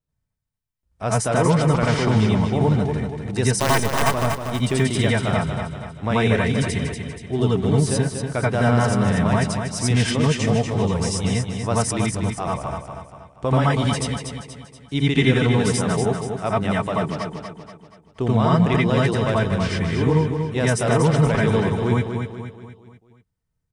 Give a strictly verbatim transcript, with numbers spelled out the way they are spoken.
Осторожно прошел мимо комнаты, где спали папа и тетя Яхана, мои родители, улыбнулся, когда названная мать смешно чмокнула во сне, воскликнув «Папа, помогите!» и перевернулась на бок, обняв подушку. Туман пригладил папину шевелюру и осторожно провел рукой